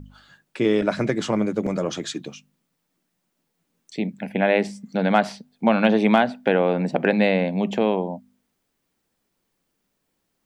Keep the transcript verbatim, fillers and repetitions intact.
que la gente que solamente te cuenta los éxitos. Sí, al final es donde más, bueno, no sé si más, pero donde se aprende mucho